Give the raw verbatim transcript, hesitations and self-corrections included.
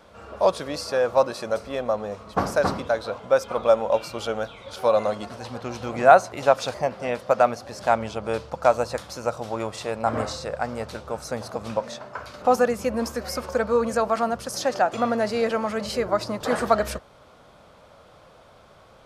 Oczywiście wody się napije, mamy jakieś miseczki, także bez problemu obsłużymy czworonogi. Jesteśmy tu już drugi raz i zawsze chętnie wpadamy z pieskami, żeby pokazać, jak psy zachowują się na mieście, a nie tylko w schroniskowym boksie. Pozer jest jednym z tych psów, które były niezauważone przez sześć lat i mamy nadzieję, że może dzisiaj właśnie czyjąś uwagę przy...